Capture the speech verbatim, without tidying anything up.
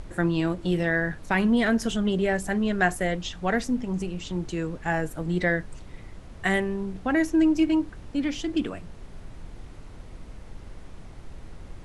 from you, either find me on social media, send me a message. What are some things that you should do as a leader? And what are some things you think leaders should be doing?